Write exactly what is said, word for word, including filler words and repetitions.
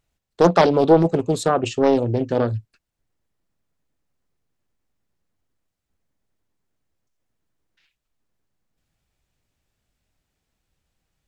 اتوقع الموضوع ممكن يكون صعب شويه، ولا انت رايك؟